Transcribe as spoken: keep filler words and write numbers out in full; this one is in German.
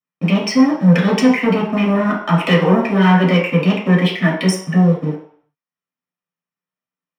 Biete dritte Kreditnehmer auf der Grundlage der Kreditwürdigkeit des Büro.